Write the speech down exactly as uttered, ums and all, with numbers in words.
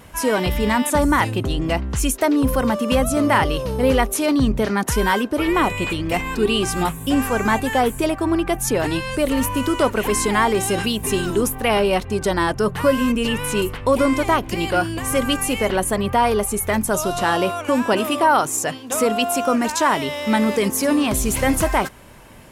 Finanza e marketing, sistemi informativi aziendali, relazioni internazionali per il marketing, turismo, informatica e telecomunicazioni. Per l'Istituto Professionale Servizi, Industria e Artigianato con gli indirizzi odontotecnico, servizi per la sanità e l'assistenza sociale con qualifica O S, servizi commerciali, manutenzioni e assistenza tecnica.